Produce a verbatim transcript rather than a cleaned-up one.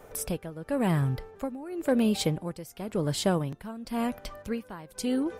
Let's take a look around. For more information or to schedule a showing, contact three five two,